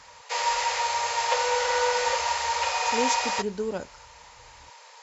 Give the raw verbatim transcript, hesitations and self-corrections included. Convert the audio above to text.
слышь ты придурок